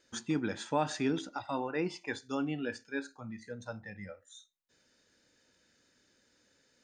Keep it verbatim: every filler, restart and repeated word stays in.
combustibles fòssils afavoreix que es donin les tres condicions anteriors.